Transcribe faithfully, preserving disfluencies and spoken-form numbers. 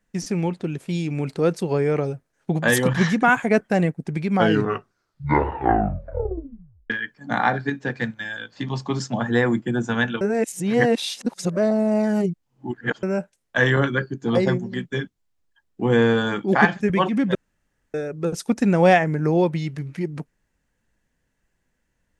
كيس المولتو اللي فيه مولتوات صغيرة ده. وكنت- بس ايوه. كنت بتجيب معاه حاجات تانية، كنت بتجيب معاه ايه؟ ايوه. كان عارف انت، كان في بسكوت اسمه اهلاوي كده زمان لو ده حاجه. ياش ده زمان. ده. ايوه ده كنت بحبه ايوه. جدا. وعارف وكنت انت برضه بتجيب الب- بسكوت النواعم اللي هو بي بي بي